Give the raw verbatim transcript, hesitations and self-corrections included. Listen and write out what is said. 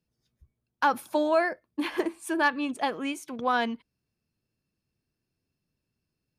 Uh, four, so that means at least one